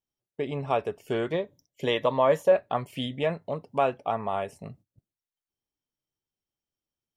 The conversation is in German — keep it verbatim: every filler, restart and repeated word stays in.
beinhaltet Vögel, Fledermäuse, Amphibien und Waldameisen.